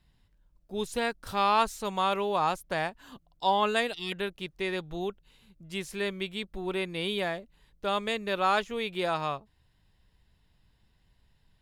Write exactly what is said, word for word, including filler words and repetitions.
कुसै खास समारोह् आस्तै ऑनलाइन आर्डर कीते दे बूट जिसलै मिगी पूरे नेईं आए तां में निराश होई गेआ हा।